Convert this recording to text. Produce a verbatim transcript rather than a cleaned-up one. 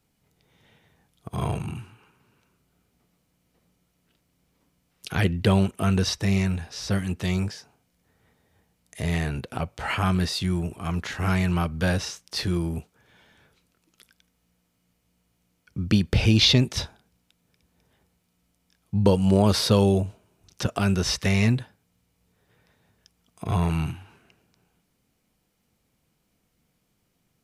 Um, I don't understand certain things, and I promise you I'm trying my best to be patient, but more so to understand. Um,